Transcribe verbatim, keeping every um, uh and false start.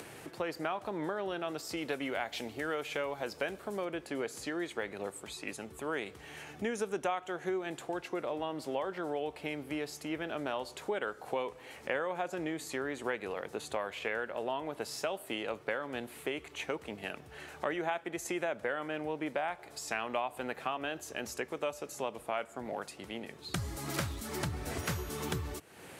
Who plays Malcolm Merlin on the C W Action Hero show, has been promoted to a series regular for season three. News of the Doctor Who and Torchwood alum's larger role came via Stephen Amell's Twitter. Quote, Arrow has a new series regular, the star shared, along with a selfie of Barrowman fake choking him. Are you happy to see that Barrowman will be back? Sound off in the comments and stick with us at Celebified for more T V news.